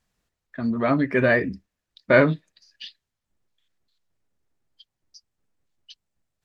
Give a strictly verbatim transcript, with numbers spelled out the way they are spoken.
كان بيبقى عامل كده عادي، فاهم.